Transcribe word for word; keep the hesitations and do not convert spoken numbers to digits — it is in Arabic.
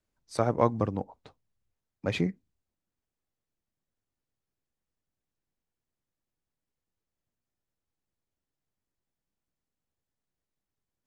صاحب اكبر نقط. ماشي.